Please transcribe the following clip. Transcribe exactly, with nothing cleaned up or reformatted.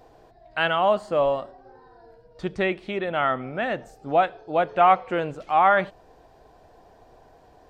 And also, to take heed in our midst, what, what doctrines are